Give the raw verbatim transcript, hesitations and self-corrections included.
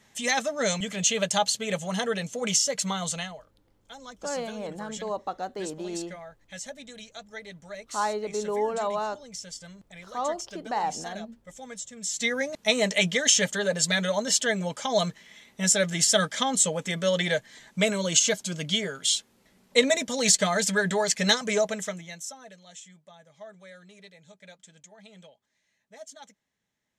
If you have the room, you can achieve a top speed of one hundred forty-six miles an hour. Unlike the civilian version, this police car has heavy-duty upgraded brakes, a severe-duty cooling system, an electric stability setup, performance-tuned steering, and a gear shifter that is mounted on the steering wheel column instead of the center console with the ability to manually shift through the gears. In many police cars, the rear doors cannot be opened from the inside unless you buy the hardware needed and hook it up to the door handle. That's not the